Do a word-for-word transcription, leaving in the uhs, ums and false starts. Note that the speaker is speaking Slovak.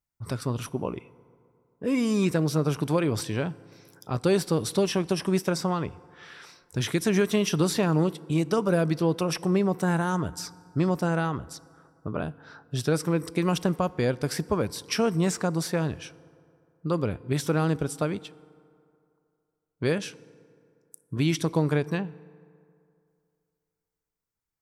No tak to ma trošku bolí. Ej, tam musí na trošku tvorivosti, že? A to je z toho, z toho človek trošku vystresovaný. Takže keď sa v živote niečo dosiahnuť, je dobré, aby to bolo trošku mimo ten rámec. Mimo ten rámec. Dobre? Takže teraz, keď máš ten papier, tak si povedz, čo dneska dosiahneš? Dobre, vieš to reálne predstaviť? Vieš? Vidíš to konkrétne?